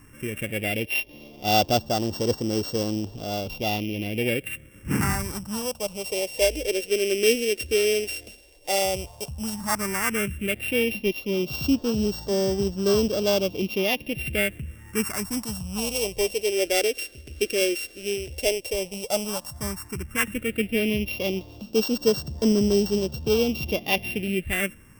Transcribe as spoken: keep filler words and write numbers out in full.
to check about it. Uh, Pakistanis for information, uh, Islam, you know, the works. I agree with what Hussein said. It has been an amazing experience. Um, it, we've had a lot of lectures which were super useful. We've learned a lot of interactive stuff, which I think is really important in robotics because you tend to be underexposed to the practical components, and this is just an amazing experience to actually have